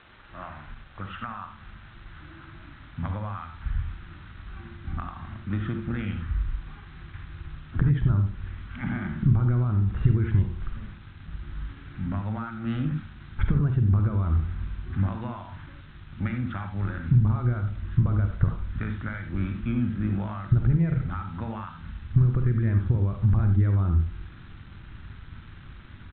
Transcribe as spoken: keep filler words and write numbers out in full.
Krishna, Bhagavan, the Supreme. Krishna, Bhagavan, Всевышний. Bhagavan means? Что значит Bhagavan? Bhaga means opulence. Bhaga – богатство. Just like we use the word Например, Bhagavan. Мы употребляем слово Бхагьяван.